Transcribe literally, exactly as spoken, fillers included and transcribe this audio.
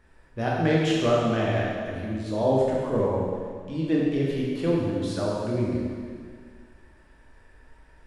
That made Strut mad, and he resolved to crow, even if he killed himself doing it.